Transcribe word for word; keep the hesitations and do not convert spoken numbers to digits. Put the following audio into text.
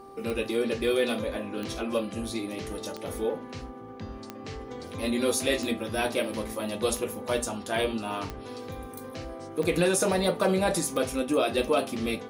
You know that Dewena alilaunch album juzi inaitwa Chapter four. And you know Sledge ni brother yake amekuwa akifanya gospel for quite some time na okay tunaweza sema ni upcoming artist but tunajua hajakuwa akimake